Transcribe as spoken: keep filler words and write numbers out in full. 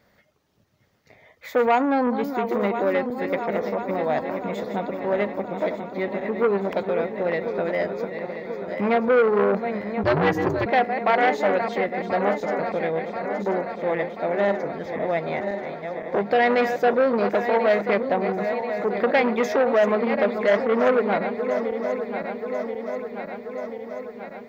Что ванна действительно и туалет, кстати, хорошо отмывает. Вот мне сейчас надо в туалет покупать эту фигуру, которая в туалет вставляется. У меня был доместос, такая параша вообще, это доместос, который вот был в туалет вставляется для смывания. Полтора месяца был, никакого эффекта. Вот какая-нибудь дешевая магнитовская хреновина.